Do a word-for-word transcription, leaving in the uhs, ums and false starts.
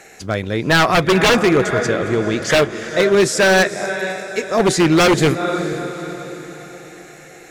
Mainly. Now, I've been going through your Twitter of your week, so it was uh, it, obviously loads of